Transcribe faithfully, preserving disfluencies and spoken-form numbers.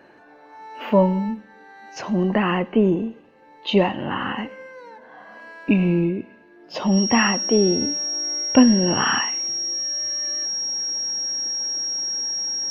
风从大地卷来，雨从大地奔来。